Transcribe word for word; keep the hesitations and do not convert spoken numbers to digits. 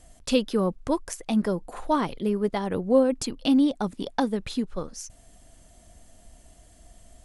Take your books and go quietly without a word to any of the other pupils.